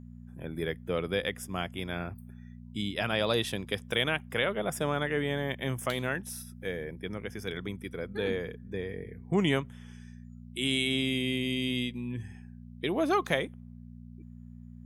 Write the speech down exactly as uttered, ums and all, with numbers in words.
el director de Ex Machina y Annihilation, que estrena creo que la semana que viene en Fine Arts. Eh, entiendo que sí sería el veintitrés de, de junio. Y it was okay.